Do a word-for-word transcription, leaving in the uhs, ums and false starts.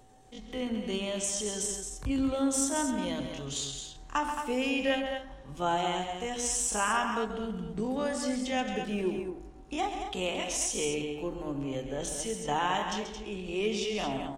tendências e lançamentos. A feira vai até sábado, doze de abril, e aquece a economia da cidade e região.